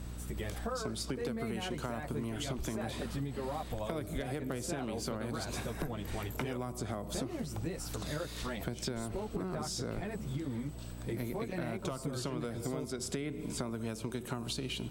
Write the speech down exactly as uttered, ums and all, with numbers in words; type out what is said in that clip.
to get hurt. Some sleep deprivation caught up with me or something. I felt like I got hit by a semi, so I just I had lots of help. So, there's this from Eric Branch. But uh, spoke with Doctor Uh, Kenneth Yoon, a foot and ankle talking to some of the, the ones that stayed. It sounds like we had some good conversation.